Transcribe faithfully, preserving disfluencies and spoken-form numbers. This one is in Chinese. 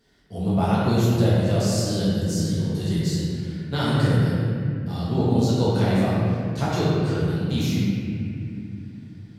我们把它归属在比较私人的自由这件事。那很可能啊，如果公司够开放，它就可能必须